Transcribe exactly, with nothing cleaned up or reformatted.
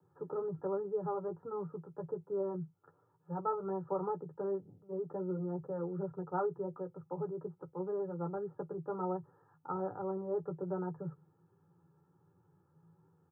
súkromných televíziách, ale väčšinou sú to také tie zábavné formáty, ktoré nevykazujú nejaké úžasné kvality, ako je to v pohode, keď si to pozrieš a zabavíš sa pri tom, ale, ale, ale nie je to teda na čo.